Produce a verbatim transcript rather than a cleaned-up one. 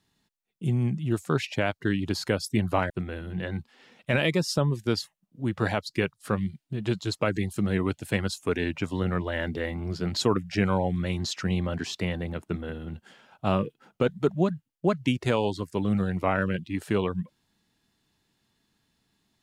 In your first chapter, you discuss the environment of the moon, and and I guess some of this we perhaps get from just by being familiar with the famous footage of lunar landings and sort of general mainstream understanding of the moon. Uh, but but what what details of the lunar environment do you feel are